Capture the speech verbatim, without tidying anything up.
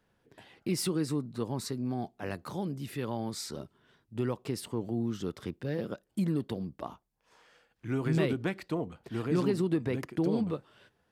Et ce réseau de renseignement, à la grande différence de l'Orchestre Rouge de Trépert, il ne tombe pas. Le réseau Mais de Beck tombe. Le réseau, le réseau de Beck, Beck tombe. tombe.